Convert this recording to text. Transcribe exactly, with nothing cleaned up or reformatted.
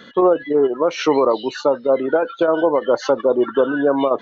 abaturage bashobora gusagarira cyangwa bagasagarirwa n'inyamaswa.